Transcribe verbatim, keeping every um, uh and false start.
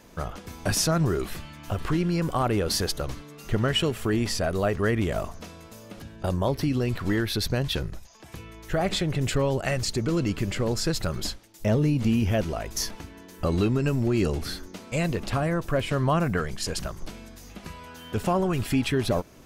a sunroof, a premium audio system, commercial-free satellite radio, a multi-link rear suspension, traction control and stability control systems, L E D headlights, aluminum wheels, and a tire pressure monitoring system. The following features are